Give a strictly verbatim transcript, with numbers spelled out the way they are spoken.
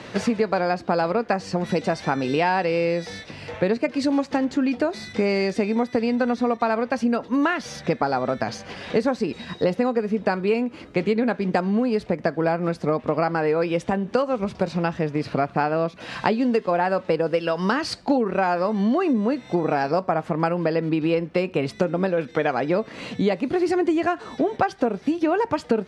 Sitio para las palabrotas, son fechas familiares, pero es que aquí somos tan chulitos que seguimos teniendo no solo palabrotas, sino más que palabrotas. Eso sí, les tengo que decir también que tiene una pinta muy espectacular nuestro programa de hoy. Están todos los personajes disfrazados, hay un decorado, pero de lo más currado, muy, muy currado, para formar un Belén viviente, que esto no me lo esperaba yo. Y aquí precisamente llega un pastorcillo. Hola, pastorcillo.